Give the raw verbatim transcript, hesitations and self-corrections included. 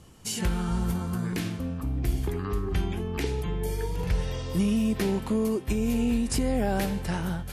你不顾一切让它